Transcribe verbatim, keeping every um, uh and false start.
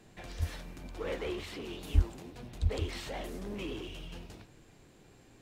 Where they see you, they send me.